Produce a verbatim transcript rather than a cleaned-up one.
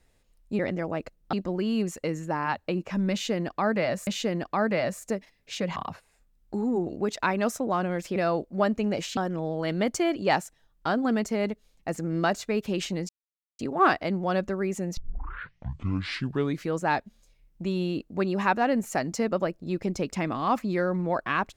and they're like, he believes is that a commission artist, commission artist should have, ooh, which I know salon owners, you know, one thing that she, unlimited, yes, unlimited, as much vacation as you want. And one of the reasons she really feels that the, when you have that incentive of like, you can take time off, you're more apt